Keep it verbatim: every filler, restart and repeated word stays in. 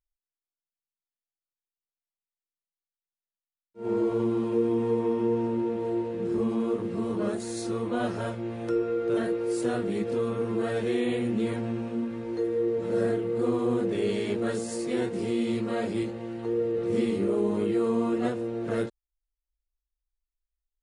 भूर्भुवस्सुवः तत्सवितुर्वरेण्यं भर्गो देवस्य धीमहि धियो यो नः